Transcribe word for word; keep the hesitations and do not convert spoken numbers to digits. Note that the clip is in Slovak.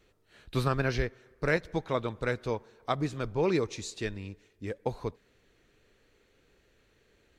To znamená, že predpokladom preto, aby sme boli očistení, je ochota.